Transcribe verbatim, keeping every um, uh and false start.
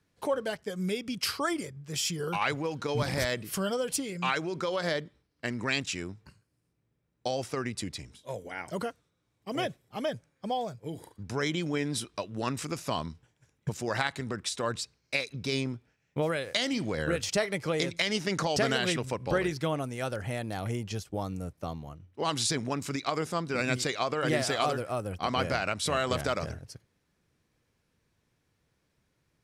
quarterback that may be traded this year. I will go ahead. For another team. I will go ahead and grant you all thirty-two teams. Oh, wow. Okay. I'm oh. in. I'm in. I'm all in. Ooh. Brady wins uh, one for the thumb before Hackenberg starts at game well, Rich, anywhere. Rich, technically. In anything called the National Football Brady's League. Going on the other hand now. He just won the thumb one. Well, I'm just saying one for the other thumb. Did I not say other? I yeah, didn't say other. Other. other oh, my yeah. bad. I'm sorry yeah, I left yeah, out other. Yeah,